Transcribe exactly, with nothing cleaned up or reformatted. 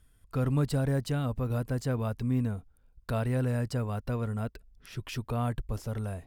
कर्मचाऱ्याच्या अपघाताच्या बातमीनं कार्यालयाच्या वातावरणात शुकशुकाट पसरलाय.